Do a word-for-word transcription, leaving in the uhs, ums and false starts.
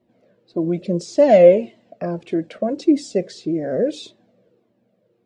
So we can say after twenty-six years,